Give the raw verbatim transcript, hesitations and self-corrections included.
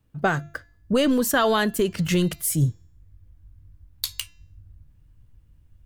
back wey Musa wan take drink tea.